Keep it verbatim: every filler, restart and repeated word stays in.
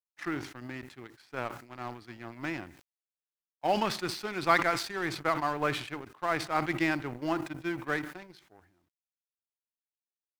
truth for me to accept when I was a young man. Almost as soon as I got serious about my relationship with Christ, I began to want to do great things for him.